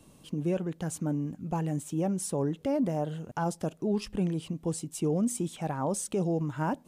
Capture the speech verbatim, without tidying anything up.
Wirbeltassen man balancieren sollte, der aus der ursprünglichen Position sich herausgehoben hat.